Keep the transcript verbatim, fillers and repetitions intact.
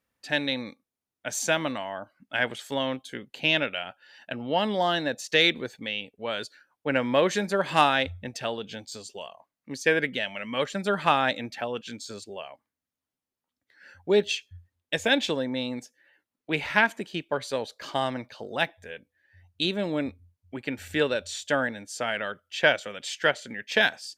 attending a seminar. I was flown to Canada, and one line that stayed with me was, when emotions are high, intelligence is low. Let me say that again. When emotions are high, intelligence is low. Which essentially means we have to keep ourselves calm and collected, even when we can feel that stirring inside our chest or that stress in your chest.